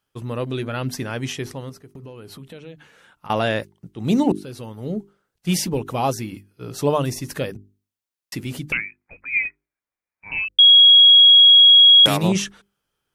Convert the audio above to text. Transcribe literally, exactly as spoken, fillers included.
To sme robili v rámci najvyššej slovenskej futbalovej súťaže, ale tú minulú sezónu ty si bol kvázi slovanistická si vychytal. Finish